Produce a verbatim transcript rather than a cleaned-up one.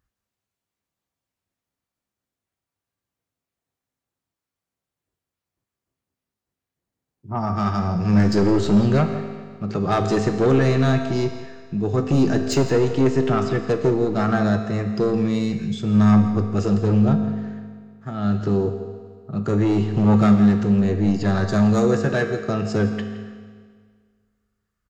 हाँ हाँ हाँ, मैं ज़रूर सुनूंगा। मतलब आप जैसे बोल रहे हैं ना कि बहुत ही अच्छे तरीके से ट्रांसलेट करके वो गाना गाते हैं, तो मैं सुनना बहुत पसंद करूँगा। हाँ, तो कभी मौका मिले तो मैं भी जाना चाहूँगा वैसा टाइप का कंसर्ट।